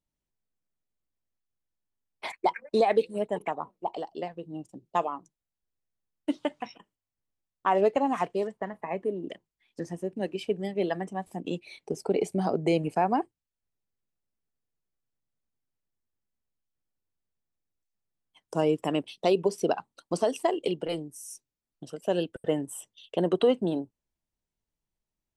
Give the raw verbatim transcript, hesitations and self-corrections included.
لا، لعبة نيوتن طبعا، لا لا، لعبة نيوتن طبعا. على فكرة أنا عارفاها، بس أنا ساعات ال- المسلسلات ما تجيش في دماغي غير لما أنت مثلا إيه تذكري اسمها قدامي، فاهمة؟ طيب تمام. طيب بصي بقى، مسلسل البرنس، مسلسل البرنس كانت بطولة مين؟